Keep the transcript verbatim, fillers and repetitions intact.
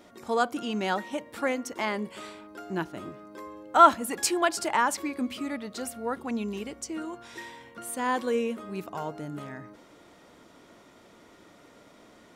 pull up the email, hit print, and nothing. Ugh, is it too much to ask for your computer to just work when you need it to? Sadly, we've all been there.